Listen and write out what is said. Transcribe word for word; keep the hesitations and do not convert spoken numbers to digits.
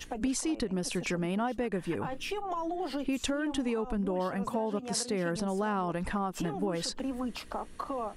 "Be seated, Mister Germain, I beg of you." He turned to the open door and called up the stairs in a loud and confident voice,